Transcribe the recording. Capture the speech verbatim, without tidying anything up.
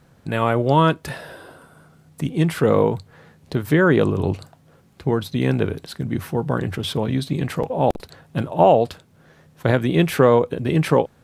Now I want the intro to vary a little towards the end of it. It's going to be a four bar intro, so I'll use the intro alt. And alt, if I have the intro, the intro